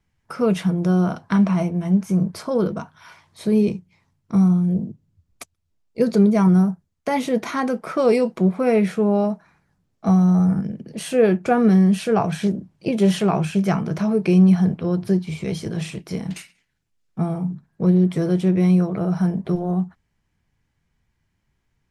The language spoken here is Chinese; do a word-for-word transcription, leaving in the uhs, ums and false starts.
课程的安排蛮紧凑的吧，所以嗯，又怎么讲呢？但是他的课又不会说，嗯，是专门是老师一直是老师讲的，他会给你很多自己学习的时间。嗯，我就觉得这边有了很多。